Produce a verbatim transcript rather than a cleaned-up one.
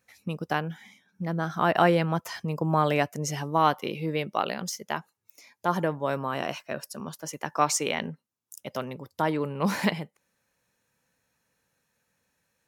niin kuin tämän, nämä aiemmat niin kuin maljat, niin sehän vaatii hyvin paljon sitä tahdonvoimaa ja ehkä just semmoista sitä kasien, että on niin kuin tajunnut, että